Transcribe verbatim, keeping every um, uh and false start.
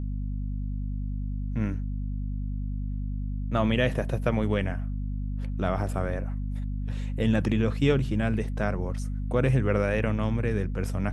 Mm. No, mira esta, esta está muy buena. La vas a saber. En la trilogía original de Star Wars, ¿cuál es el verdadero nombre del personaje